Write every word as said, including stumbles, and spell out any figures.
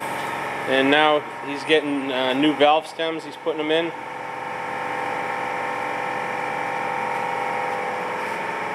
And now he's getting uh, new valve stems, he's putting them in.